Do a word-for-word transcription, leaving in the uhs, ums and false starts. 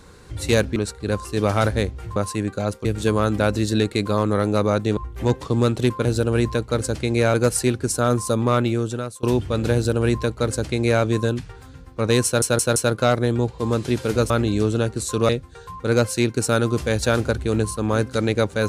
CRP में इसकी गिरफ्त से बाहर है। आदिवासी विकास जवान दादरी जिले के गांव औरंगाबाद में मुख्यमंत्री पंद्रह जनवरी तक कर सकेंगे प्रगतिशील किसान सम्मान योजना स्वरूप पंद्रह जनवरी तक कर सकेंगे आवेदन। प्रदेश सर, सर, सर, सरकार ने मुख्यमंत्री प्रगति योजना की शुरुआत प्रगतिशील किसानों की पहचान करके उन्हें सम्मानित करने का फैसला